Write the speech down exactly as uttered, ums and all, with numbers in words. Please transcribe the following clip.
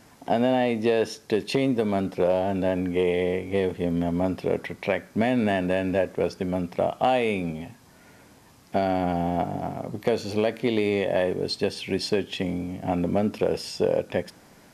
And then I just changed the mantra and then gave, gave him a mantra to attract men, and then that was the mantra Aing. Uh, because luckily I was just researching on the mantras uh, text.